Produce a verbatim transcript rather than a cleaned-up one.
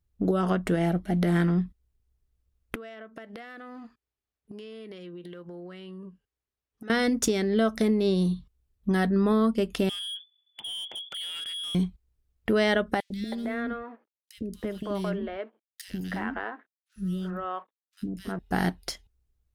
gwoko twero pa dano. Twero pa dano ngene i wi lobo weng man tyen lokke ni ngat mo keken twero pa dano pe poko leb, kaka, rok mapat.